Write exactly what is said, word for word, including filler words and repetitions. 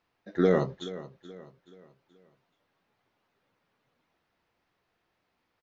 learned